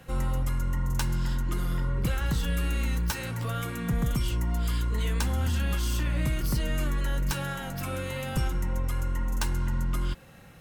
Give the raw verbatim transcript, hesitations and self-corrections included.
Но даже и ты помочь не можешь, и темнота твоя.